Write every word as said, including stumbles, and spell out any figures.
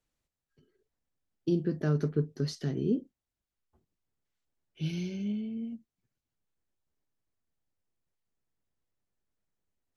インプットアウトプットしたり。へえ。